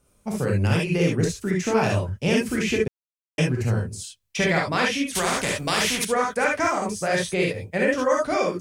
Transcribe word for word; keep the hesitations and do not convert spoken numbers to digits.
Offer a ninety-day risk-free trial and free shipping and returns. Check out MySheetsRock at my sheets rock dot com slash skating and enter our code